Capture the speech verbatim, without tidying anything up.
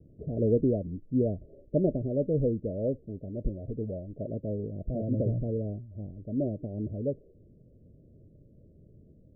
靠路嗰啲啊唔知啦。咁啊，但係咧都去咗附近咧，譬如話去到旺角啦，到啊太子道西啦嚇。咁啊，但係咧。